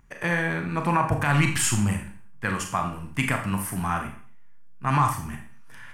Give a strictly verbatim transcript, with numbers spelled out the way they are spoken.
ε, να τον αποκαλύψουμε τέλος πάντων τι καπνοφουμάρει, να μάθουμε.